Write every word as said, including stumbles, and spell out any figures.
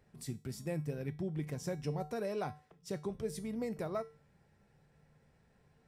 Il presidente della Repubblica Sergio Mattarella si è comprensibilmente alla